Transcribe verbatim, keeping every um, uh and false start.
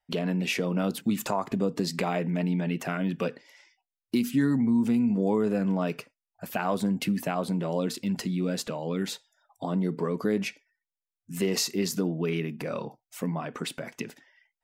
again in the show notes. We've talked about this guide many, many times, but if you're moving more than like a thousand, two thousand dollars into U S dollars on your brokerage, this is the way to go from my perspective.